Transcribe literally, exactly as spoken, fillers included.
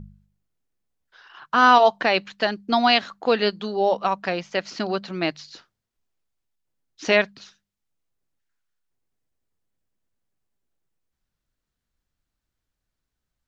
Ah, ok, portanto não é recolha do. o- Ok, isso deve ser o outro método, certo?